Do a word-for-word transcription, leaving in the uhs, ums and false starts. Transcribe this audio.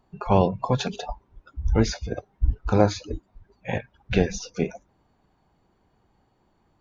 called Cocheltown, Crisfield, Glassley and Gaysfield.